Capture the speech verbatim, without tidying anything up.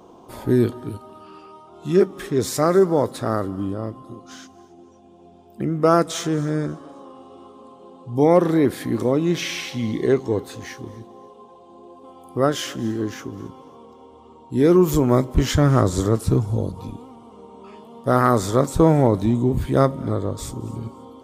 فقه یه پسر با تربیت داشت. این بچه با رفیقای شیعه قاطی شده و شیعه شده. یه روز اومد پیش حضرت هادی، به حضرت هادی گفت ابن رسول